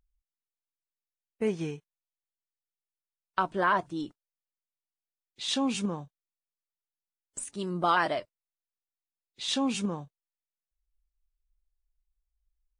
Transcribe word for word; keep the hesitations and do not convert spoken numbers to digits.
Payer. A plati. Changement. Schimbare. Changement.